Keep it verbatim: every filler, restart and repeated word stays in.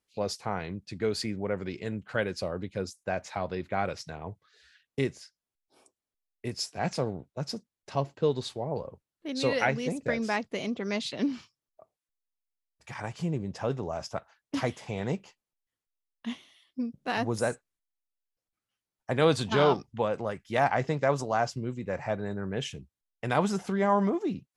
plus time to go see whatever the end credits are, because that's how they've got us now. It's it's that's a that's a tough pill to swallow. They need so to at I least bring back the intermission. God, I can't even tell you the last time. Titanic. That's... Was that? I know it's a joke, um, but like, yeah, I think that was the last movie that had an intermission, and that was a three-hour movie.